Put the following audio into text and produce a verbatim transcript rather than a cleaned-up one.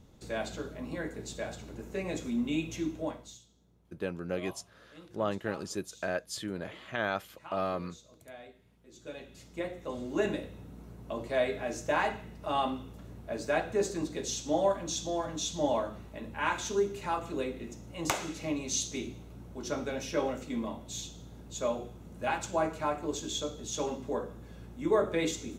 faster, and here it gets faster. But the thing is, we need two points. The Denver Nuggets line currently sits at two and a half. Um, okay, is going to get the limit. Okay, as that um, as that distance gets smaller and smaller and smaller, and actually calculate its instantaneous speed, which I'm going to show in a few moments. So that's why calculus is so, is so important. You are basically